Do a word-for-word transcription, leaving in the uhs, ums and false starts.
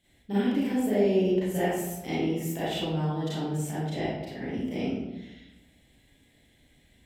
Not because they possess any special knowledge on the subject or anything.